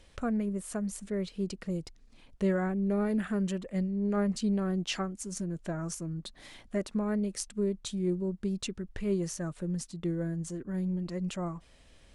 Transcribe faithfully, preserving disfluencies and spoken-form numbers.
Pardon me, with some severity, he declared, there are nine hundred ninety-nine chances in a thousand that my next word to you will be to prepare yourself for Mister Durand's arraignment and trial.